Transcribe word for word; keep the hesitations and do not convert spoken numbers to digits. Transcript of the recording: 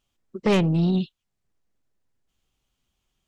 Vení.